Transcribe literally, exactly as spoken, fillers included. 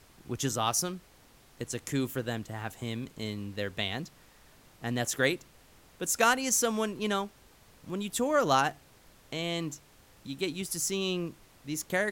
which is awesome. It's a coup for them to have him in their band, and that's great. But Scotty is someone, you know, when you tour a lot and you get used to seeing these characters